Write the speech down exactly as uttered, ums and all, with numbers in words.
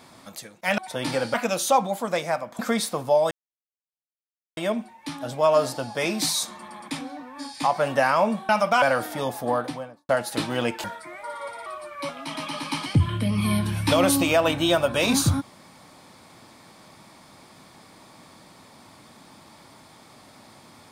to. And so you can get a back of the subwoofer. They have a increase the volume as well as the bass up and down. Now the back better feel for it when it starts to really. Notice the L E D on the bass.